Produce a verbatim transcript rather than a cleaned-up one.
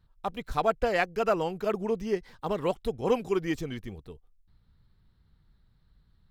আপনি খাবারটায় একগাদা লঙ্কার গুঁড়ো দিয়ে আমার রক্ত গরম করে দিয়েছেন রীতিমতো!